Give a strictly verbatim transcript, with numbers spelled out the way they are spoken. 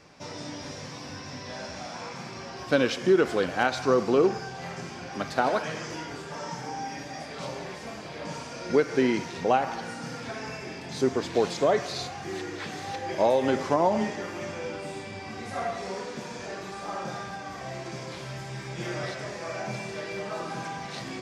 Finished beautifully in Astro Blue, metallic, with the black Super Sport stripes. All new chrome.